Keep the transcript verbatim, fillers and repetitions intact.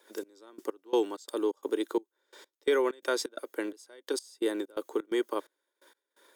د نظام پر دوو مسألو خبرې کوو. تېره اونۍ تاسې د اپنډیسایټس یعنې د کولمې په